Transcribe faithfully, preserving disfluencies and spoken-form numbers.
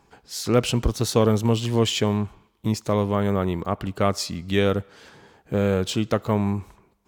z lepszym procesorem, z możliwością instalowania na nim aplikacji, gier, czyli taką